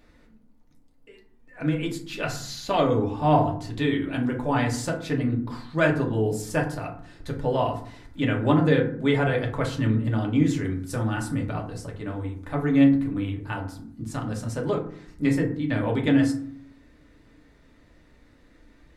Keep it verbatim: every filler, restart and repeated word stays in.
I mean, it's just so hard to do and requires such an incredible setup to pull off. You know, one of the, we had a, a question in, in our newsroom. Someone asked me about this, like, you know, are we covering it? Can we add something like this? And I said, look, they said, you know, are we going to,